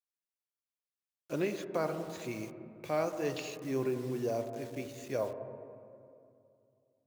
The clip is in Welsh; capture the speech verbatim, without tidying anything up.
Yn eich barn chi, pa ddull yw'r un mwyaf effeithiol?